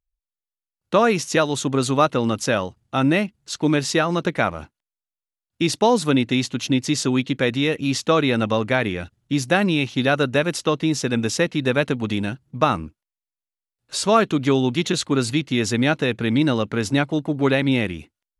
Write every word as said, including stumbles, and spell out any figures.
То е изцяло с образователна цел, а не с комерциална такава. Използваните източници са Уикипедия и История на България, издание хиляда деветстотин седемдесет и девета година, БАН. В своето геологическо развитие Земята е преминала през няколко големи ери.